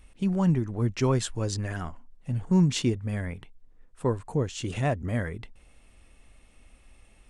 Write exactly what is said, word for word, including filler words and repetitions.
He wondered where Joyce was now, and whom she had married, for of course she had married.